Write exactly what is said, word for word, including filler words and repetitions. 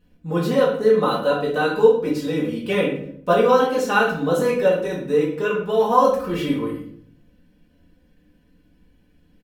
मुझे अपने माता पिता को पिछले वीकेंड परिवार के साथ मज़े करते देखकर बहुत खुशी हुई।